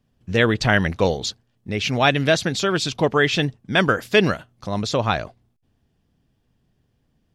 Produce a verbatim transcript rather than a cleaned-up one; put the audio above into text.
their retirement goals. Nationwide Investment Services Corporation, member FINRA, Columbus, Ohio.